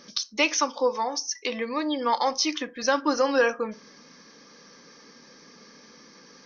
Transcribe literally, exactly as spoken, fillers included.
d'Aix-en-Provence est le monument antique le plus imposant de la commune.